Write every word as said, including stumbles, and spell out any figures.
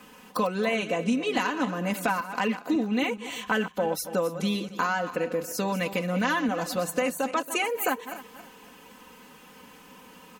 collega di Milano, ma ne fa alcune al posto di altre persone che non hanno la sua stessa pazienza